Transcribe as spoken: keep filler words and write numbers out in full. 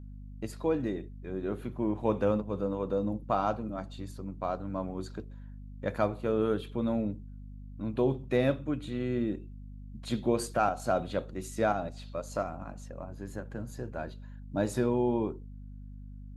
escolher. Eu, eu fico rodando, rodando, rodando, não paro no artista, não paro numa música. E acaba que eu, tipo, não, não dou o tempo de, de gostar, sabe? De apreciar, de passar, ah, sei lá, às vezes é até ansiedade. Mas eu,